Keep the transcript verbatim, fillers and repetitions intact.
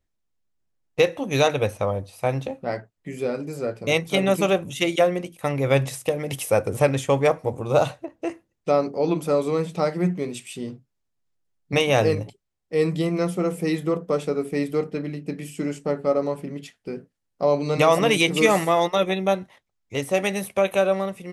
Deadpool güzeldi mesela bence. Sence? Ya güzeldi zaten. Sen Endgame'den bütün sonra bir şey gelmedi ki kanka. Avengers gelmedi ki zaten. Sen de şov yapma burada. lan oğlum sen o zaman hiç takip etmiyorsun hiçbir şeyi. Ne End, geldi? Endgame'den sonra Phase dört başladı. Phase dört ile birlikte bir sürü süper kahraman filmi çıktı. Ama bunların Ya hepsi onları geçiyor multiverse. ama onlar benim ben e, sevmediğim süper kahramanın filmi